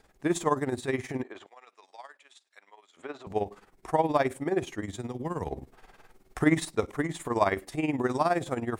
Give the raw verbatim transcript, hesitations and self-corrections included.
This organization is one of the largest and most visible pro-life ministries in the world. Priest, the Priest for Life team relies on your